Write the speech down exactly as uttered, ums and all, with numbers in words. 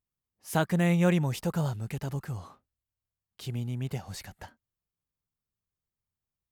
昨年よりも一皮むけた僕を君に見てほしかった。